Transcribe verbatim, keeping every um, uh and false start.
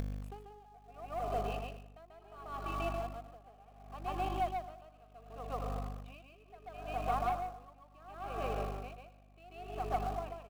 અને